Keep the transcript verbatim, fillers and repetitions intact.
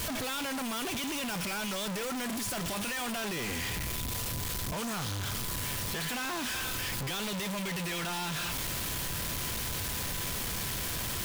Plan అంటే మనకెందుకు నా ప్లాన్? దేవుడు నడిపిస్తాడు, పోతూనే ఉండాలి. అవునా? ఎక్కడ గాల్లో దీపం పెట్టి దేవుడా